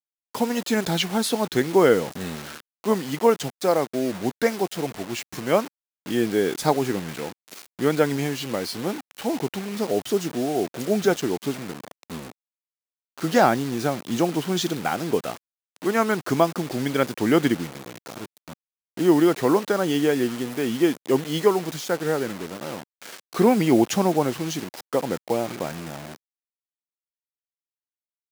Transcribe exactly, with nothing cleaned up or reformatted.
커뮤니티는 다시 활성화된 거예요. 음. 그럼 이걸 적자라고 못된 것처럼 보고 싶으면 이게 이제 사고 실험이죠. 위원장님이 해주신 말씀은 서울교통공사가 없어지고 공공지하철이 없어지면 됩니다. 음. 그게 아닌 이상 이 정도 손실은 나는 거다. 왜냐하면 그만큼 국민들한테 돌려드리고 있는 거니까. 그렇죠. 이게 우리가 결론 때나 얘기할 얘기인데 이게 여기 이 결론부터 시작을 해야 되는 거잖아요. 그럼 이 오천억 원의 손실은 국가가 메꿔야 하는 거 아니냐.